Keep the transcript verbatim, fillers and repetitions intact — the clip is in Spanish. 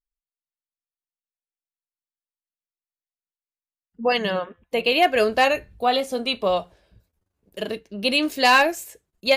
Bueno, te quería preguntar cuáles son tipo r- green flags y